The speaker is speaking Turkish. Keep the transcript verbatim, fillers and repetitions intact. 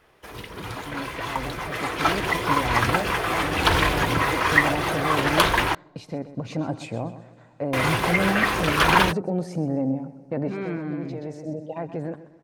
İşte başını açıyor. Ee, muhtemelen birazcık onu sinirleniyor. Ya da işte hmm. çevresindeki herkesin